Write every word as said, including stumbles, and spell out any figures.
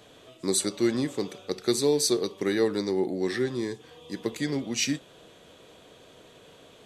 Но святой Нифонт отказался от проявленного уважения и покинул учить